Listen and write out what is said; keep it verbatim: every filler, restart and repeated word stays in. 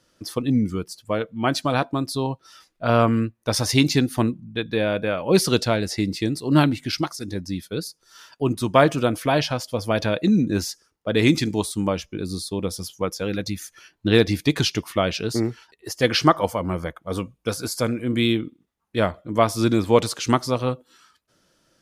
von innen würzt. Weil manchmal hat man es so, ähm, dass das Hähnchen von der, der, der äußere Teil des Hähnchens unheimlich geschmacksintensiv ist. Und sobald du dann Fleisch hast, was weiter innen ist, bei der Hähnchenbrust zum Beispiel ist es so, dass das, weil es ja relativ ein relativ dickes Stück Fleisch ist, mhm. ist der Geschmack auf einmal weg. Also das ist dann irgendwie, ja, im wahrsten Sinne des Wortes Geschmackssache.